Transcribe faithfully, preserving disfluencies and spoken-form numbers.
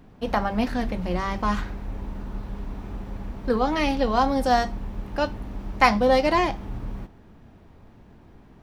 แต่มันไม่เคยเป็นไปได้ปะหรือว่าไงหรือว่ามึงจะก็แต่งไปเลยก็ได้